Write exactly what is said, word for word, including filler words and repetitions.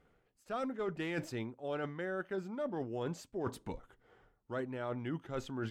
It's time to go dancing on America's number one sports book. Right now, new customers